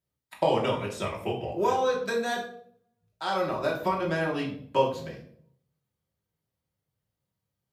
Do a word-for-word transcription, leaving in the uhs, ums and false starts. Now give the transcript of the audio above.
Oh, no, it's not a football thing. Well, it, then that, I don't know, that fundamentally bugs me.